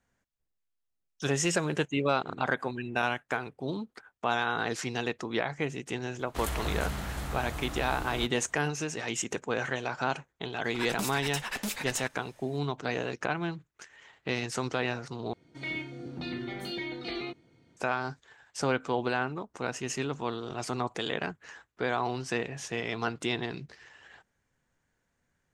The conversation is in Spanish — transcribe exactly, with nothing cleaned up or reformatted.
Precisamente te iba a recomendar Cancún para el final de tu viaje, si tienes la oportunidad, para que ya ahí descanses, y ahí sí te puedes relajar en la Riviera Maya, ya sea Cancún o Playa del Carmen. Eh, son playas muy, está sobrepoblando, por así decirlo, por la zona hotelera, pero aún se, se mantienen